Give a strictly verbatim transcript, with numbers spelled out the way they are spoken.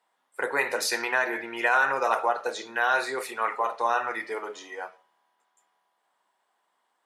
Frequenta il seminario di Milano dalla quarta ginnasio fino al quarto anno di teologia.